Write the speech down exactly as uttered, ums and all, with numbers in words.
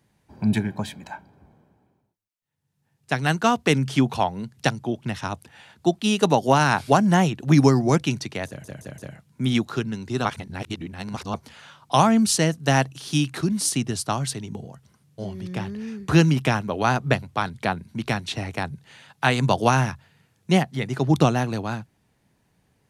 움직일 것입니다. จากนั้นก็เป็นคิวของจังกุ๊กนะครับกุ๊กกี้ก็บอกว่า one night we were working together มีอยู่คืนหนึ่งที่เราเห็นนายอยู่นั้นว่า Arm said that he couldn't see the stars anymore โอ้มีการเพื่อนมีการบอกว่าแบ่งปันกันมีการแชร์กัน ไอ เอ็ม บอกว่าเนี่ยอย่างที่เขาพูดตอนแรกเลยว่า